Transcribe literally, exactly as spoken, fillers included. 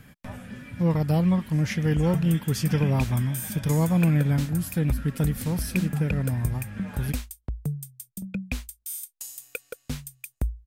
Ora Dalmor conosceva i luoghi in cui si trovavano. Si trovavano nelle anguste e inospitali fosse di Terranova, così